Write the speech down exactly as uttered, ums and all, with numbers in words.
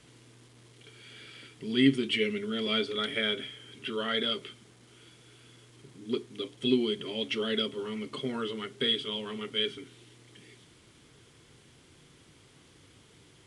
leave the gym and realize that I had dried up, the fluid all dried up around the corners of my face and all around my face. And